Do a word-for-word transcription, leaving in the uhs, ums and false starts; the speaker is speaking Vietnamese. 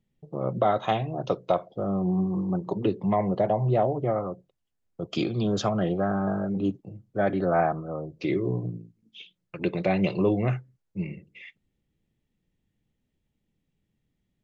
Ba tháng thực tập ờ, mình cũng được mong người ta đóng dấu cho, rồi kiểu như sau này ra đi ra đi làm rồi kiểu được người ta nhận luôn á. Ừ.